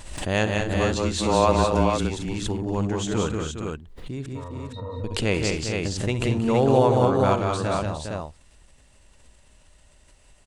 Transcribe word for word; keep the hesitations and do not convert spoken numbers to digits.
And as he saw that these people who understood the case, and thinking no longer about himself,